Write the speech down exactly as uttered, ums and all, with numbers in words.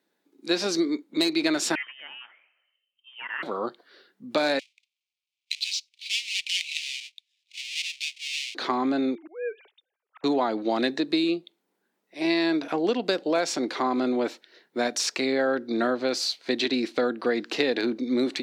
this is maybe going to sound over, but common who I wanted to be, and a little bit less in common with that scared, nervous, fidgety third grade kid who moved to